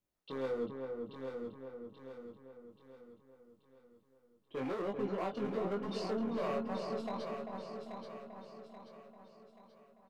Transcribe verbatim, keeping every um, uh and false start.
对对对对对对，没有人会说啊，这个病人都生了，他是发烧，